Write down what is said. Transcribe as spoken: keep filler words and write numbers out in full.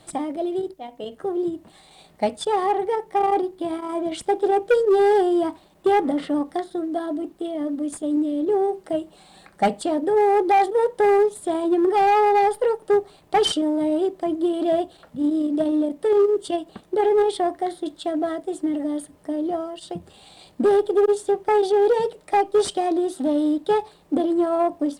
Заголовит так и кулит. Кочарга каркявиш, что тряпинея, деда шока сюда бы те бы сене люкой. Качаду дожду ту, сянем голова структу, пощилей погирей, видали тынчай, дурной шока сучабаты, смергаса колешей. Беки двести пожурек, как кишкали свейке, дырнёкусь